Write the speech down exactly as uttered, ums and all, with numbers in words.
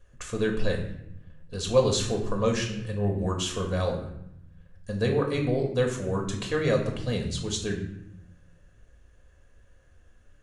for their pay, as well as for promotion and rewards for valor. And they were able, therefore, to carry out the plans which their